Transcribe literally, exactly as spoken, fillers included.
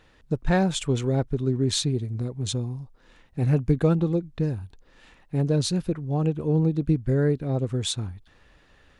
The past was rapidly receding, that was all, and had begun to look dead, and as if it wanted only to be buried out of her sight.